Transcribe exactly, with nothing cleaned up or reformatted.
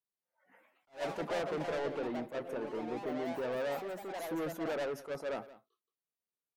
Arartekoa kontra-botere inpartzial eta independentea bada, zu hezur arabezkoa zara?